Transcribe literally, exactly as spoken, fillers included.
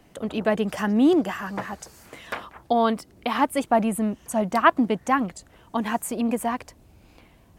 und über den Kamin gehangen hat. Und er hat sich bei diesem Soldaten bedankt und hat zu ihm gesagt,